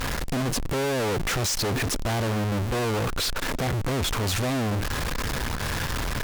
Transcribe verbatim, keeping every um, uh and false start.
In its bale it trusted its battering bulwarks. That burst was vain.